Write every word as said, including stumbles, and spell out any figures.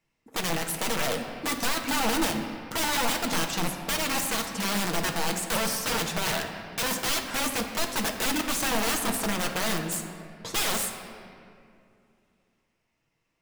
For the next getaway, the Top Hell Woman. Pro luggage options, whether they're soft Italian leather bags or so much better. There's back priced at fifty to eighty percent less than similar brands. Plus,